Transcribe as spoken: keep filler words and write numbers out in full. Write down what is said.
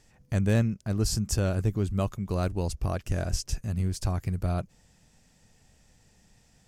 And then I listened to, I think it was Malcolm Gladwell's podcast, and he was talking about